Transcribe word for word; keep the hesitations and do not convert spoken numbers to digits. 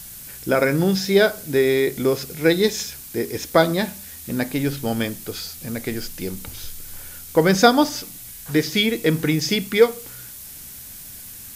la renuncia de los reyes de España en aquellos momentos, en aquellos tiempos. Comenzamos a decir en principio